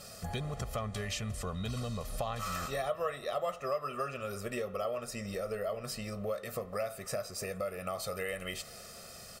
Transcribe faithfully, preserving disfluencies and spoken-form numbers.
Been with the Foundation for a minimum of five years. Yeah, I've already I watched the Rubbers version of this video, but I want to see the other. I want to see what Infographics has to say about it and also their animation.